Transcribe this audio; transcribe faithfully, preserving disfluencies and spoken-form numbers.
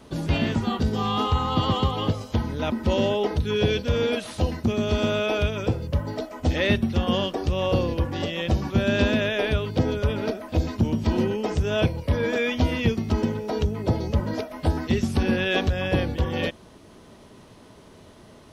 ses enfants. La porte de son cœur est encore bien ouverte pour vous accueillir tous, et c'est même